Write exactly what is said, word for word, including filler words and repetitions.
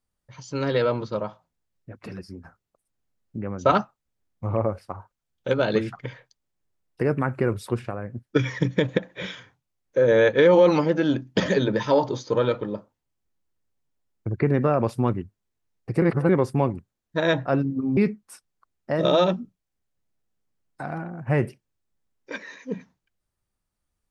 حاسس انها اليابان بصراحة. يا ابن اللذينه، الجمال ده. صح؟ اه صح. عيب خش. عليك. انت جت معاك كده بس خش عليا. آه، ايه هو المحيط اللي, اللي بيحوط استراليا كلها؟ فاكرني بقى بصمجي، فاكرني فاكرني بصمجي. ها. الميت. ال اه. آه هادي.